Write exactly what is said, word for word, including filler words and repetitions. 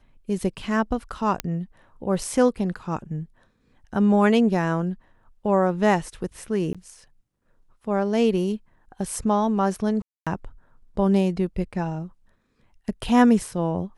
is a cap of cotton or silken cotton, a morning gown, or a vest with sleeves. For a lady, a small muslin cap, bonnet du Pical, a camisole,